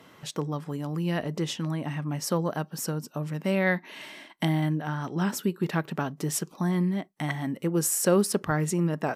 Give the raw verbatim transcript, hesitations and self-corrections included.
The lovely Aaliyah. Additionally, I have my solo episodes over there. And uh, last week we talked about discipline, and it was so surprising that that